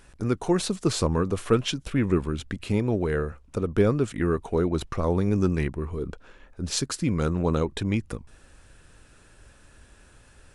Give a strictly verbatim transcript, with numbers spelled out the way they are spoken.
In the course of the summer, the French at Three Rivers became aware that a band of Iroquois was prowling in the neighborhood, and sixty men went out to meet them.